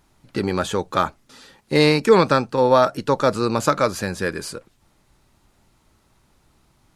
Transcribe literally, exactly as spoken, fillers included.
ってみましょうか。えー、今日の担当は糸数正和先生です。